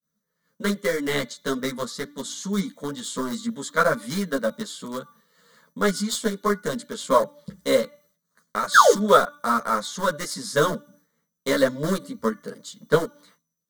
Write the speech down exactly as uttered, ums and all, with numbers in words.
Na internet também você possui condições de buscar a vida da pessoa, mas isso é importante, pessoal. É a sua, a, a sua decisão, ela é muito importante. Então,